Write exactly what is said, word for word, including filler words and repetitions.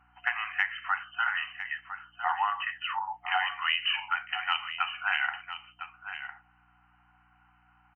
Spinning express, turning express, are working through. Can reach, but cannot reach there, not stop there.